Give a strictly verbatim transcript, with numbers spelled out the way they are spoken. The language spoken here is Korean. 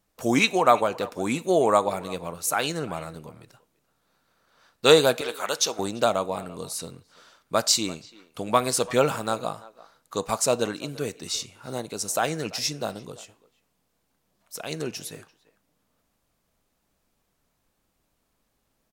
보이고라고 할 때 보이고라고 하는 게 바로 사인을 말하는 겁니다. 너의 갈 길을 가르쳐 보인다라고 하는 것은 마치 동방에서 별 하나가 그 박사들을 인도했듯이 하나님께서 사인을 주신다는 거죠. 사인을 주세요.